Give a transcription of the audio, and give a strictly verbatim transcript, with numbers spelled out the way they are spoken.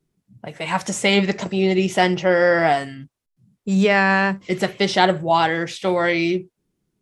Like they have to save the community center and yeah, it's a fish out of water story.